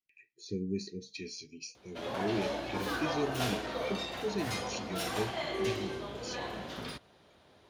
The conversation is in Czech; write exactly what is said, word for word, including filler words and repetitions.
V souvislosti s výstavbou je kritizované poškození přírody na dálnici.